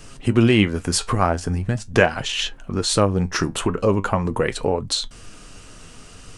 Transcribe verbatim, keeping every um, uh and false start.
He believed that the surprise and the immense dash of the Southern troops would overcome the great odds.